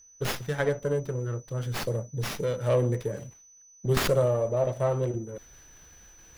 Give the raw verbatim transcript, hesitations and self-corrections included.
بس في حاجات تانية انت ما جربتهاش الصراحة، بس هقول لك يعني. بص انا بعرف اعمل